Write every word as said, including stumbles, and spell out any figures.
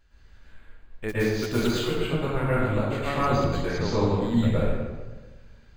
It's the description of an American electric transit station sold on eBay.